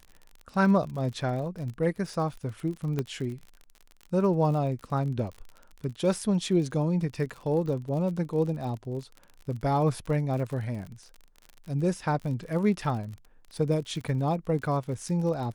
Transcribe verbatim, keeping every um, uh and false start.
"Climb up, my child, and break us off the fruit from the tree." Little One-Eye climbed up, but just when she was going to take hold of one of the golden apples, the bough sprang out of her hands. And this happened every time, so that she could not break off a single apple.